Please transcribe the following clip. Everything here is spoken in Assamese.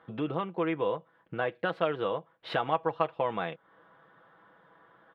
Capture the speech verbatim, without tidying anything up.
উদ্বোধন কৰিব নাট্যাচাৰ্য শ্যামাপ্ৰসাদ শৰ্মাই।